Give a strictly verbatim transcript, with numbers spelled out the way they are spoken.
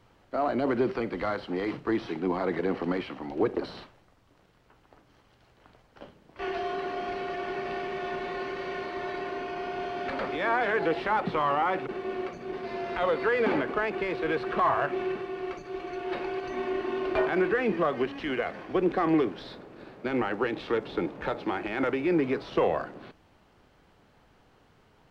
Well, I never did think the guys from the eighth Precinct knew how to get information from a witness. Yeah, I heard the shots all right. I was draining the crankcase of this car, and the drain plug was chewed up. Wouldn't come loose. Then my wrench slips and cuts my hand. I begin to get sore.